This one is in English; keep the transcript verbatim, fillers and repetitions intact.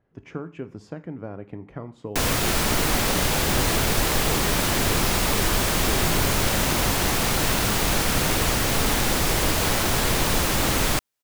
The Church of the Second Vatican Council